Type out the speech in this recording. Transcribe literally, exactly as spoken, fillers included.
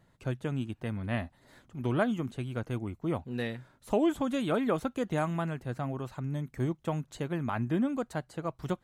결정이기 때문에 좀 논란이 좀 제기가 되고 있고요. 네. 서울 소재 열여섯 개 대학만을 대상으로 삼는 교육 정책을 만드는 것 자체가 부적